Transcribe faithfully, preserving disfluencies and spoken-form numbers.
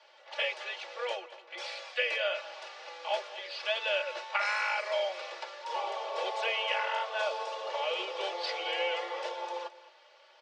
Täglich Brot, ich stehe auf die schnelle Paarung. Ozeane, kalt und schlimm.